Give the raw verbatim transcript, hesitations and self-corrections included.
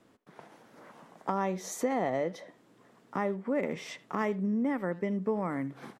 I said, I wish I'd never been born.